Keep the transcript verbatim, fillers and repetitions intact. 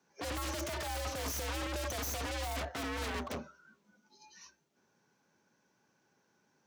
Lo más destacado fue el segundo y tercer lugar en Mónaco.